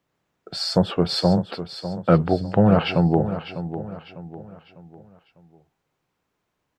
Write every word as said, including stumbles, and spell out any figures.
cent soixante à Bourbon-l'Archambault